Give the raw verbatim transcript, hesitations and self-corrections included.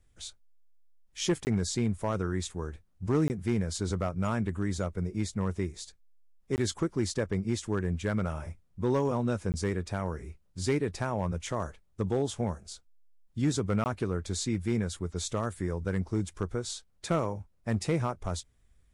Shifting the scene farther eastward, brilliant Venus is about nine degrees up in the east-northeast. It is quickly stepping eastward in Gemini, below Elnath and Zeta Tauri, Zeta Tau on the chart, the bull's horns. Use a binocular to see Venus with the star field that includes Puppis, Tau, and Tehat Pas.